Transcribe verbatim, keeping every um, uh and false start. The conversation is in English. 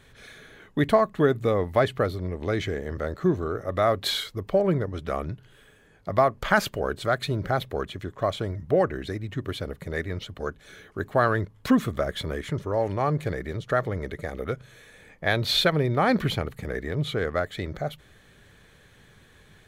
We talked with the vice president of Leger in Vancouver about the polling that was done about passports, vaccine passports, if you're crossing borders. eighty-two percent of Canadians support requiring proof of vaccination for all non-Canadians traveling into Canada, and seventy-nine percent of Canadians say a vaccine passport.